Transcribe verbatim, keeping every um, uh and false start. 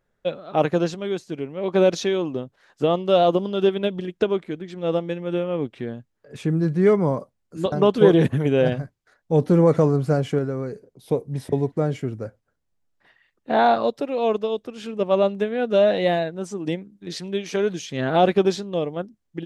E, Arkadaşıma gösteriyorum. Ya, o kadar şey oldu. Zamanında adamın ödevine birlikte bakıyorduk. Şimdi adam benim ödevime bakıyor. Şimdi diyor mu No- sen Not o- veriyor bir de. otur bakalım sen şöyle bir, so- bir soluklan şurada. Ya otur orada, otur şurada falan demiyor da, yani nasıl diyeyim? Şimdi şöyle düşün ya. Arkadaşın normal.